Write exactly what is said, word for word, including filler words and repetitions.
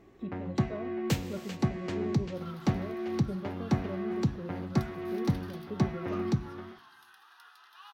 I per això, la Conselleria de Governació convoca els premis escolars instituts del teu govern